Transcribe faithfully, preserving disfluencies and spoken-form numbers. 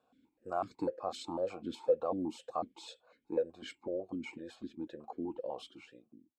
Nach der Passage des Verdauungstrakts werden die Sporen schließlich mit dem Kot ausgeschieden.